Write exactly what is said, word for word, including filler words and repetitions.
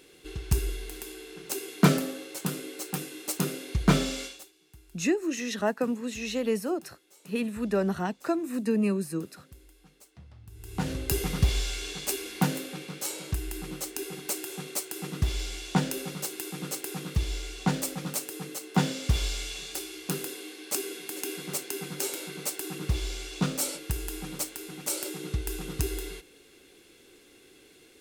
Dieu vous jugera comme vous jugez les autres, et il vous donnera comme vous donnez aux autres.